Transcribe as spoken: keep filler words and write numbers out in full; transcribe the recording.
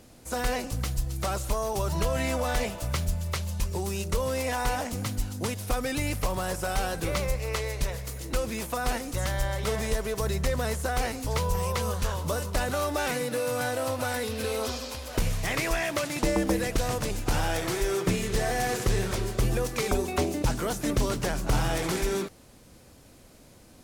Fast forward, no rewind. We going high with family for my side. No be fight, no be everybody they my side. But I don't mind, oh, I don't mind, oh. Anywhere money they may they call me, I will be there still. Look, look, across the border, I will.